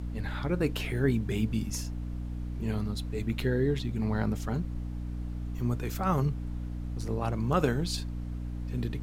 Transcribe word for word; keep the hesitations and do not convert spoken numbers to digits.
And how do they carry babies? You know, in those baby carriers you can wear on the front. And what they found was a lot of mothers tended to